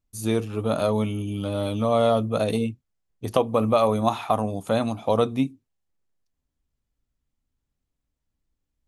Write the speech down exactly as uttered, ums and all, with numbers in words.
الزر بقى وال اللي هو يقعد بقى ايه، يطبل بقى ويمحر وفاهم الحوارات دي.